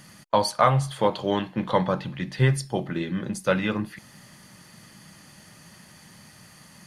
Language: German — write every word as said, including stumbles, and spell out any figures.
Aus Angst vor drohenden Kompatibilitätsproblemen installieren viele